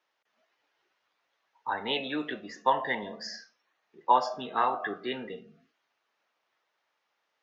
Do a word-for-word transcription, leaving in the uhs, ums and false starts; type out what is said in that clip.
I need you to be spontaneous. He asked me out to Din Din.